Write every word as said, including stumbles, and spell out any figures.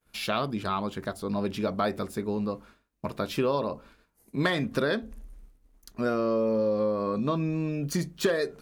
share, diciamo, cioè cazzo nove giga al secondo, mortacci loro. Mentre uh, non si, cioè,